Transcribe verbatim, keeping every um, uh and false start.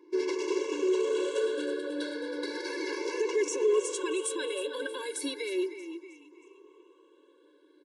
The Brit Awards twenty twenty on I T V.